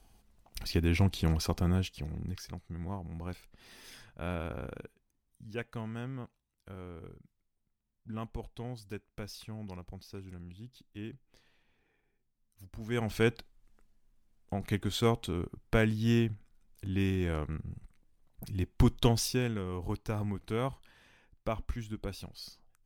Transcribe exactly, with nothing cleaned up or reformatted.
Parce qu'il y a des gens qui ont un certain âge qui ont une excellente mémoire, bon bref. Euh, il y a quand même euh, l'importance d'être patient dans l'apprentissage de la musique, et vous pouvez en fait, en quelque sorte, pallier les, euh, les potentiels retards moteurs par plus de patience.